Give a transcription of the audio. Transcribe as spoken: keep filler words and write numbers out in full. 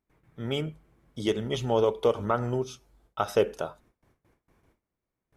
Mint y el mismo doctor Magnus acepta.